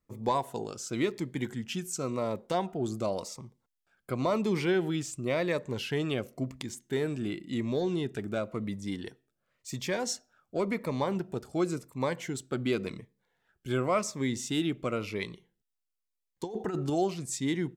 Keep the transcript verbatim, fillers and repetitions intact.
в Баффало, советую переключиться на Тампу с Далласом. Команды уже выясняли отношения в Кубке Стэнли, и Молнии тогда победили. Сейчас обе команды подходят к матчу с победами, прервав свои серии поражений. Кто продолжит серию